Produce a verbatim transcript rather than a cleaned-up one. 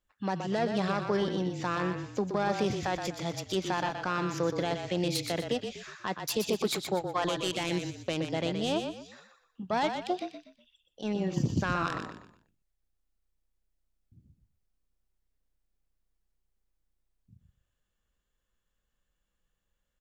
मतलब यहाँ कोई इंसान सुबह से सज धज के सारा काम सोच रहा है, फिनिश करके अच्छे से कुछ क्वालिटी टाइम स्पेंड करेंगे, बट इंसान